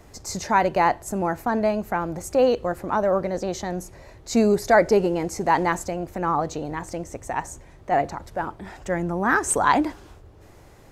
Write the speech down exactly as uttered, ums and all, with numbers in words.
to try to get some more funding from the state or from other organizations to start digging into that nesting phenology and nesting success that I talked about during the last slide.